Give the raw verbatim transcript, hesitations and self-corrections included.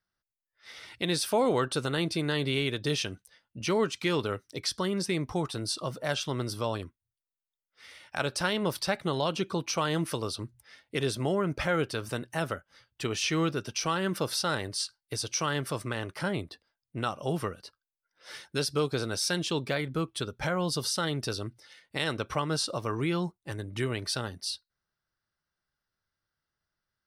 In his foreword to the nineteen ninety-eight edition, George Gilder explains the importance of Eshelman's volume. At a time of technological triumphalism, it is more imperative than ever to assure that the triumph of science is a triumph of mankind, not over it. This book is an essential guidebook to the perils of scientism and the promise of a real and enduring science.